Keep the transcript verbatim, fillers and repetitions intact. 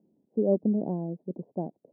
She opened her eyes with a start.